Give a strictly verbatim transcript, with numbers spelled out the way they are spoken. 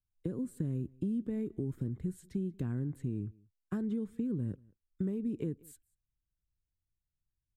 it'll say eBay Authenticity Guarantee, and you'll feel it. Maybe it's